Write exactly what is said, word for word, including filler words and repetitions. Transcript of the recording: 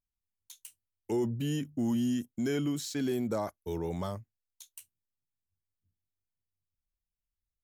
Obi unyi n'elu silinda oroma.